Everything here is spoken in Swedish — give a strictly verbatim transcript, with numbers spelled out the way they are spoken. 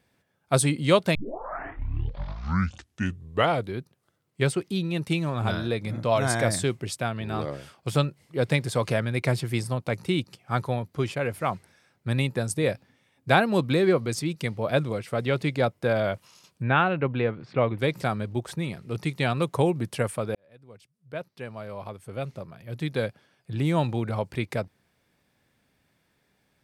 Alltså jag tänkte riktigt bad ut. Jag såg ingenting om den här Nej. legendariska Nej. superstaminan. Nej. Och så jag tänkte så okej, okay, men det kanske finns någon taktik. Han kommer pusha det fram. Men inte ens det. Däremot blev jag besviken på Edwards. För att jag tycker att eh, när det då blev slagutvecklaren med boxningen, då tyckte jag ändå Colby träffade Edwards bättre än vad jag hade förväntat mig. Jag tyckte Leon borde ha prickat